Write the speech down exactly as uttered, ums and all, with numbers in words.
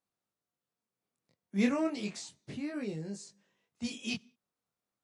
We don't experience the